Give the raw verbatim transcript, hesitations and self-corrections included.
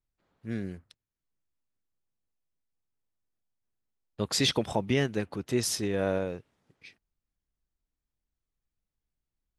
Hmm. Donc si je comprends bien, d'un côté, c'est... euh,